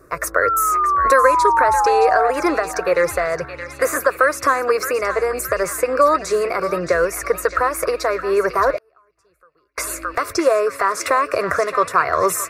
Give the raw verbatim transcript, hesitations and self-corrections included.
Experts. To Rachel Presti, a lead investigator said, "This is the first time we've seen evidence that a single gene-editing dose could suppress H I V without F D A fast track and clinical trials.